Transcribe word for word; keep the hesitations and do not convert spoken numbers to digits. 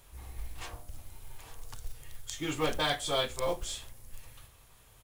Excuse my backside, folks.